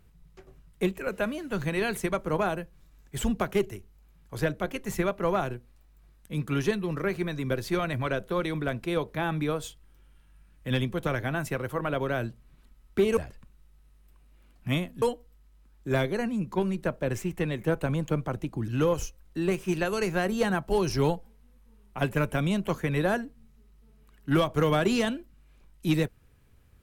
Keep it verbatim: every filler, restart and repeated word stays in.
El tratamiento en general se va a probar, es un paquete. O sea, el paquete se va a probar, incluyendo un régimen de inversiones, moratoria, un blanqueo, cambios en el impuesto a las ganancias, reforma laboral, pero ¿eh? la gran incógnita persiste en el tratamiento en particular. Los legisladores darían apoyo al tratamiento general, lo aprobarían y después